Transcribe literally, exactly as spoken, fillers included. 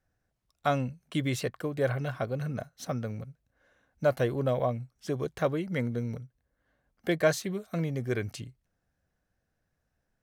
आं गिबि सेटखौ देरहानो हागोन होन्ना सानदोंमोन, नाथाय उनाव आं जोबोद थाबै मेंदोंमोन। बे गासिबो आंनिनो गोरोन्थि।